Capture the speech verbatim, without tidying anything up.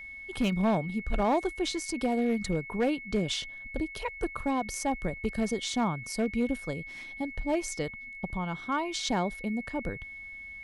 He came home. He put all the fishes together into a great dish, but he kept the crab separate because it shone so beautifully, and placed it upon a high shelf in the cupboard.